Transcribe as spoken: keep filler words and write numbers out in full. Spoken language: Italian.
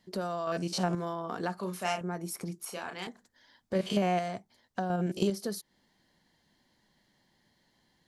avuto, diciamo, la conferma di iscrizione perché ehm, io sto